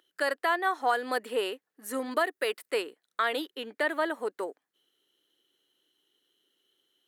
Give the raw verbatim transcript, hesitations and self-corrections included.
करताना हॉलमध्ये झुंबर पेटते आणि इंटरवल होतो.